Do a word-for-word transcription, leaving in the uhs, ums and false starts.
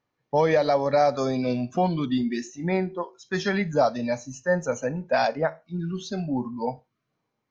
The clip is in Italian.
Poi ha lavorato in un fondo di investimento specializzato in assistenza sanitaria in Lussemburgo.